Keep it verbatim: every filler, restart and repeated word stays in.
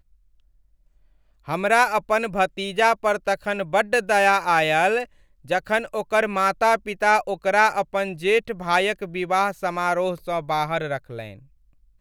हमरा अपन भतीजा पर तखन बड्ड दया आयल जखन ओकर माता पिता ओकरा अपन जेठ भायक विवाह समारोहसँ बाहर रखलनि।